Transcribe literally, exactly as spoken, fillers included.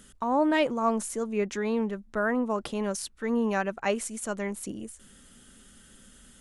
All night long, Sylvia dreamed of burning volcanoes springing out of icy southern seas.